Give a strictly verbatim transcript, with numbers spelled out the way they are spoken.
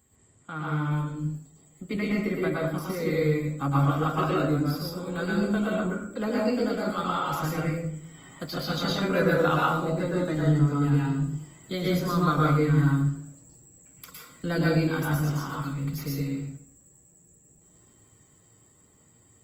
Um, pinag-tripan kasi abang-abang din. So, lagi talaga makakasa rin. At saka syempre dahil ako, ito ito ito yan. Yan yung mga bagay na lagi na asa sa akin kasi